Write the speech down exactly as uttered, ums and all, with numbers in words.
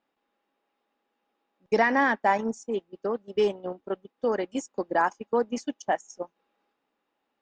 Granata in seguito divenne un produttore discografico di successo.